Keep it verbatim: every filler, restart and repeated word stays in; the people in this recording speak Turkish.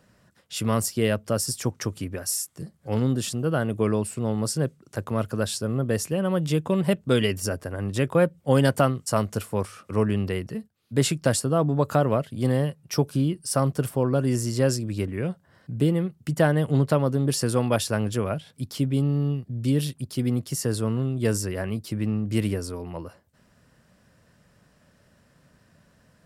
Szymański'ye yaptığı asist çok çok iyi bir asistti. Onun dışında da hani gol olsun olmasın hep takım arkadaşlarını besleyen ama Dzeko'nun hep böyleydi zaten. Hani Dzeko hep oynatan santrfor rolündeydi. Beşiktaş'ta da Abubakar var. Yine çok iyi santrforlar izleyeceğiz gibi geliyor. Benim bir tane unutamadığım bir sezon başlangıcı var. iki bin bir iki bin iki sezonun yazı, yani iki bin bir yazı olmalı.